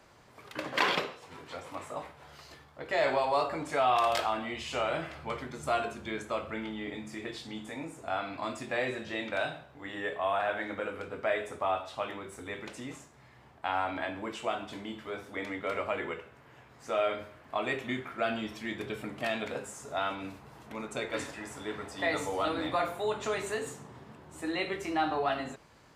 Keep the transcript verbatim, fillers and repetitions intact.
Adjust myself. Okay, well, welcome to our, our new show. What we've decided to do is start bringing you into Hitched meetings. Um, on today's agenda, we are having a bit of a debate about Hollywood celebrities um, and which one to meet with when we go to Hollywood. So I'll let Luke run you through the different candidates. Um, you want to take us through celebrity okay, number one? So we've there? got four choices. Celebrity number one is